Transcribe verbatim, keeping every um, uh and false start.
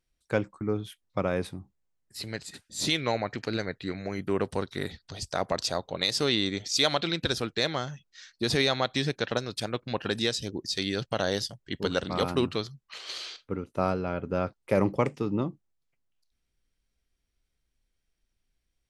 cálculos para eso. Sí, me- sí, no, Matthew pues le metió muy duro porque pues estaba parcheado con eso y sí, a Matthew le interesó el tema. Yo se veía a Matthew se quedó trasnochando como tres días segu- seguidos para eso y pues Uf, le rindió mano, frutos. brutal, la verdad. Quedaron cuartos, ¿no?